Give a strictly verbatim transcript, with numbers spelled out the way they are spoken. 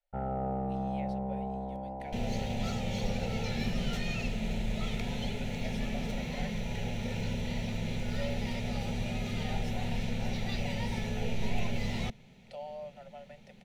Y eso pues, y yo me encargo de hacer eso pasa en la práctica. Todo normalmente